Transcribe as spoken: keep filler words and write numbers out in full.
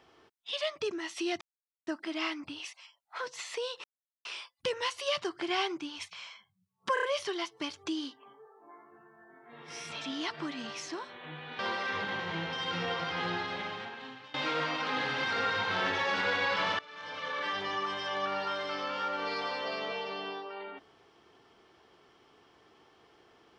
Eran demasiado grandes. Oh, sí, demasiado grandes. Por eso las perdí. ¿Sería por eso?